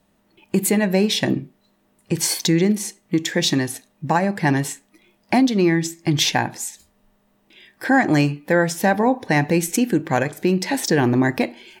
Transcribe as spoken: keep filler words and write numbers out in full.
It's innovation. It's students, nutritionists, biochemists, engineers, and chefs. Currently, there are several plant-based seafood products being tested on the market